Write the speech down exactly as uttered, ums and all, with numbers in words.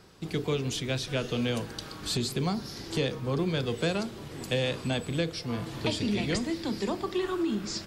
Και ο κόσμος σιγά σιγά το νέο σύστημα και μπορούμε εδώ πέρα ε, να επιλέξουμε το εισιτήριο. Επιλέξτε τον τρόπο πληρωμής.